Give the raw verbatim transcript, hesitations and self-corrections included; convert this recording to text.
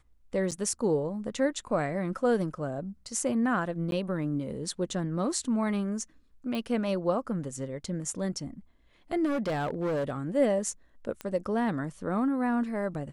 There's the school, the church choir, and clothing club, to say naught of neighboring news, which on most mornings make him a welcome visitor to Miss Linton, and no doubt would on this, but for the glamour thrown around her by the